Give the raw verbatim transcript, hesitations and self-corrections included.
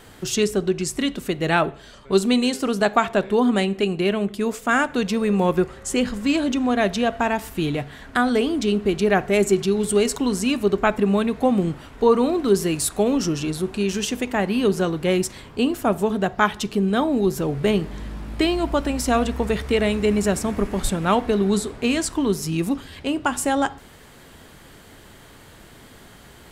Justiça do Distrito Federal, os ministros da quarta turma entenderam que o fato de o imóvel servir de moradia para a filha, além de impedir a tese de uso exclusivo do patrimônio comum por um dos ex-cônjuges, o que justificaria os aluguéis em favor da parte que não usa o bem, tem o potencial de converter a indenização proporcional pelo uso exclusivo em parcela